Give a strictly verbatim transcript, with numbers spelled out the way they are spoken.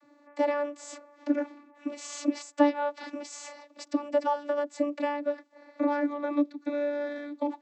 tere, Ants. mis, mis toimub, mis, mis tunded valdavad sind praegu? praegu olen natukene koht